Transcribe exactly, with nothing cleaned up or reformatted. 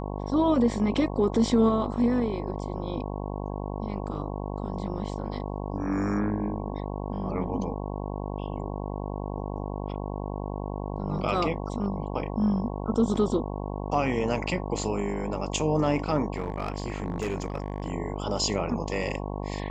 そうですね。結構私は早いうちに変化感じましたね。うーん。うん。なるほど。なんか、なんか結その、構、はい。うん。あ、どうぞどうぞ。ああいう、なんか結構そういう、なんか腸内環境が皮膚に出るとかっていう話があるので、